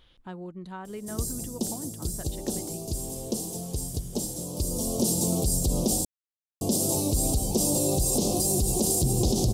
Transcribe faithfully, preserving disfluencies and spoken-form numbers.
I wouldn't hardly know who to appoint on such a committee.